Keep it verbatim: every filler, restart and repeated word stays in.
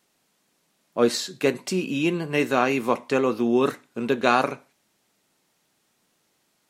Oes gen ti un neu ddau fotel o ddŵr yn dy gar?